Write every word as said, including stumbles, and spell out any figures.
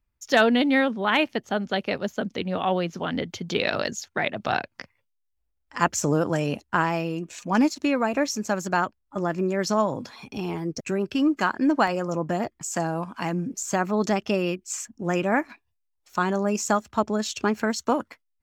stone in your life. It sounds like it was something you always wanted to do, is write a book. Absolutely. I wanted to be a writer since I was about eleven years old, and drinking got in the way a little bit. So I'm several decades later, finally self-published my first book.